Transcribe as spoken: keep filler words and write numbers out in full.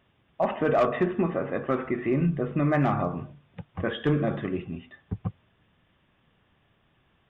Oft wird Autismus als etwas gesehen, das nur Männer haben. Das stimmt natürlich nicht.